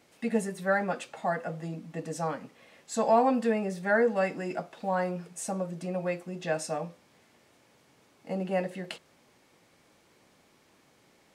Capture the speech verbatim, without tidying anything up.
because it's very much part of the, the design. So all I'm doing is very lightly applying some of the Dina Wakley gesso. And again, if you're